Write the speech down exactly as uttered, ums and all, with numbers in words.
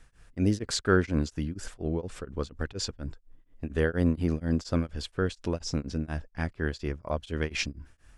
In these excursions the youthful Wilfred was a participant, and therein he learned some of his first lessons in that accuracy of observation